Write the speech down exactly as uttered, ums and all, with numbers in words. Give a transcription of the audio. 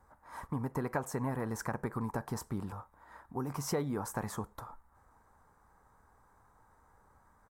Mi mette le calze nere e le scarpe con i tacchi a spillo. Vuole che sia io a stare sotto.